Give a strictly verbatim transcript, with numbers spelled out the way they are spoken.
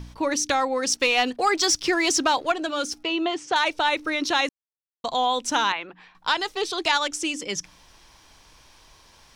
core Star Wars fan, or just curious about one of the most famous sci-fi franchises of all time, Unofficial Galaxies is